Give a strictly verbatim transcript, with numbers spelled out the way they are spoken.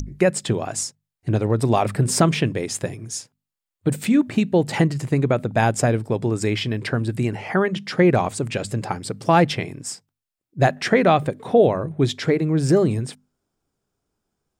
gets to us. In other words, a lot of consumption-based things. But few people tended to think about the bad side of globalization in terms of the inherent trade-offs of just-in-time supply chains. That trade-off at core was trading resilience